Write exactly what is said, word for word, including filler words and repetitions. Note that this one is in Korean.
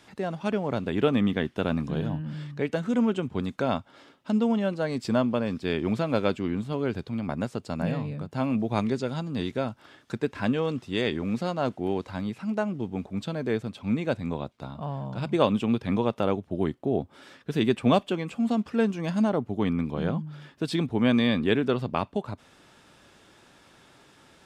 최대한 활용을 한다 이런 의미가 있다라는 거예요. 음. 그러니까 일단 흐름을 좀 보니까 한동훈 위원장이 지난번에 이제 용산 가가지고 윤석열 대통령 만났었잖아요. 네, 예. 그러니까 당 모 관계자가 하는 얘기가 그때 다녀온 뒤에 용산하고 당이 상당 부분 공천에 대해서는 정리가 된 것 같다. 어. 그러니까 합의가 어느 정도 된 것 같다라고 보고 있고, 그래서 이게 종합적인 총선 플랜 중에 하나로 보고 있는 거예요. 음. 그래서 지금 보면은 예를 들어서 마포 갑